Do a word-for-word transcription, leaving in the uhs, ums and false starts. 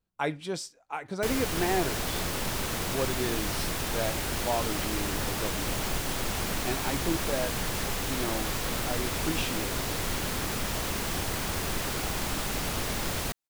I just, because I, I think it matters what it is that bothers you or doesn't. And I think that, you know, I appreciate